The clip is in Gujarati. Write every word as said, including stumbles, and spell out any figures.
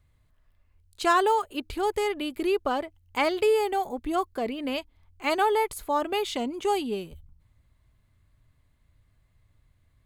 ચાલો ઈઠ્યોતેર ડિગ્રી પર એલડીએનો ઉપયોગ કરીને એન્ઓલેટ્સ ફોર્મેશન જોઈએ.